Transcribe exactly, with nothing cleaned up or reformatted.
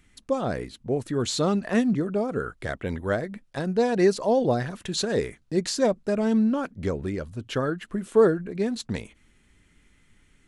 Spies, both your son and your daughter, Captain Gregg, and that is all I have to say, except that I am not guilty of the charge preferred against me."